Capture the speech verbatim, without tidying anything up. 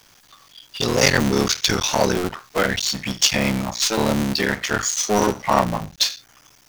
He later moved to Hollywood, where he became a film director for Paramount.